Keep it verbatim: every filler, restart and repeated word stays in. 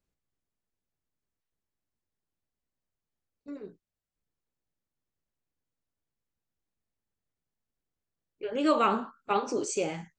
嗯，有那个王王祖贤。